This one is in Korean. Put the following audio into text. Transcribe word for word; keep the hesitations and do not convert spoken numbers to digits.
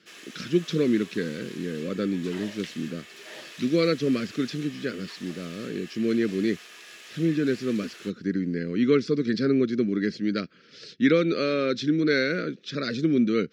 가족처럼 이렇게 예, 와닿는 이야기를 해주셨습니다. 누구 하나 저 마스크를 챙겨주지 않았습니다. 예, 주머니에 보니 삼 일 전에 쓰던 마스크가 그대로 있네요. 이걸 써도 괜찮은 건지도 모르겠습니다. 이런 어, 질문에 잘 아시는 분들